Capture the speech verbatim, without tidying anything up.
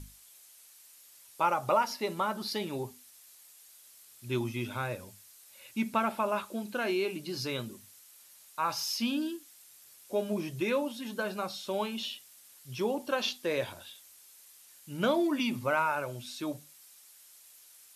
para blasfemar do Senhor, Deus de Israel, e para falar contra ele, dizendo: assim como os deuses das nações de outras terras não livraram seu